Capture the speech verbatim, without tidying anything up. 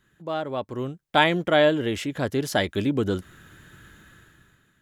bar वापरून time trial रेशी खातीर सायकली बदल